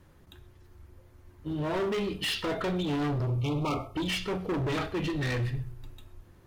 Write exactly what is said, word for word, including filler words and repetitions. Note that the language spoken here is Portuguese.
Um homem está caminhando em uma pista coberta de neve.